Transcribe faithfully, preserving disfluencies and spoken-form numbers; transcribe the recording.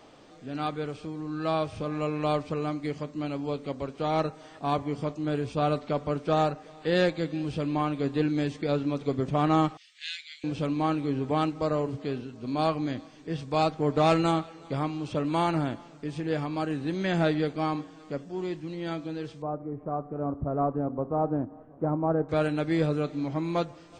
जनाब रसूलुल्लाह सल्लल्लाहु अलैहि वसल्लम की खत्म नबुव्वत का प्रचार, आपकी खत्म रिसालत का प्रचार, एक एक मुसलमान के दिल में इसकी अजमत को बिठाना, एक एक मुसलमान की जुबान पर और उसके दिमाग में इस बात को डालना कि हम मुसलमान हैं, इसलिए हमारी जिम्मे है ये काम कि पूरी दुनिया के अंदर इस बात को इरशाद करें और फैला दें और बता दें कि हमारे प्यारे नबी हजरत मोहम्मद